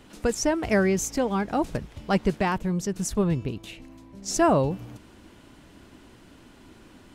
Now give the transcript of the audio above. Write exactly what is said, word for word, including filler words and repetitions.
But some areas still aren't open, like the bathrooms at the swimming beach. So,